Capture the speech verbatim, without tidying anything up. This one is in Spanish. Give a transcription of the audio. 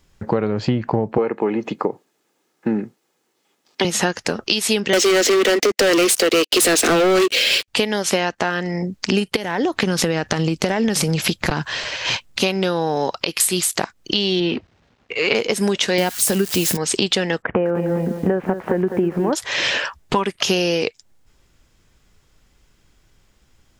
De acuerdo, sí, como poder político. Mm. Exacto, y siempre ha sido así durante toda la historia y quizás a hoy que no sea tan literal o que no se vea tan literal no significa que no exista y es mucho de absolutismos y yo no creo en los absolutismos porque